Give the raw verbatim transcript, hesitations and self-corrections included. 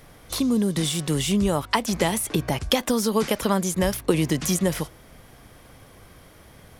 Kimono de judo junior Adidas est à quatorze euros quatre-vingt-dix-neuf au lieu de dix-neuf euros.